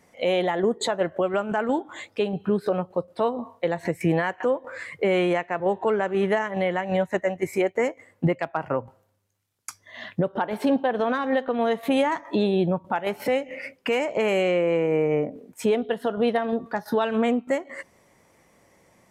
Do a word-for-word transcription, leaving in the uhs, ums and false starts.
eh, la lucha del pueblo andaluz, que incluso nos costó el asesinato eh, y acabó con la vida en el año setenta y siete de Caparrós. Nos parece imperdonable, como decía, y nos parece que eh, siempre se olvidan casualmente